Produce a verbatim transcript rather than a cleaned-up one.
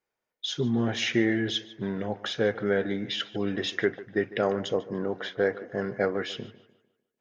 Summa shares Nooksack Valley School District with the towns of Nooksack and Everson.